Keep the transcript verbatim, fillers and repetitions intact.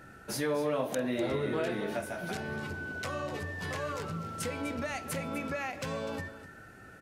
Si on roule, on fait des, ouais. des face à face.